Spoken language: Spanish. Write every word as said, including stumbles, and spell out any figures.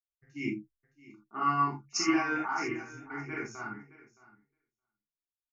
Aquí, aquí. Am, sí, la- ay, es muy interesante.